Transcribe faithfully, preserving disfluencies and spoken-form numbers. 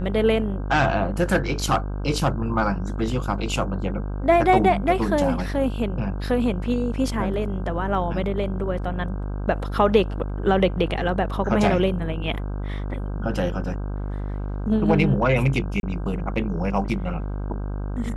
ไม่ได้เล่นอ่าอ่าถ้าทัน X Shot X Shot มันมาหลัง Special Craft X Shot มันจะแบบได้ได้ได้ได้เคยเคยเห็นเคยเห็นพี่พี่ชายเล่นแต่ว่าเราไม่ได้เล่นด้วยตอนนั้นแบบเขาเด็กเราเด็กๆอ่ะแล้วแบบเขาก็ไม่ให้เราเล่นอะไรเงี้ยเข้าใจเข้าใจทุกวันนี้หมูว่ายังไม่เก็บกินอีกปืนนะครับเป็นหมูให้เขากินตลอด